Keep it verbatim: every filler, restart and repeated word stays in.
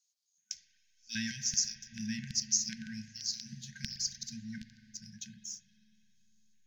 I also saw the limits of several physiological aspects of human intelligence.